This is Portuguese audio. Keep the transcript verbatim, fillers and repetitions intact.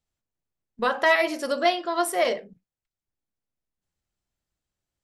Boa tarde, tudo bem com você?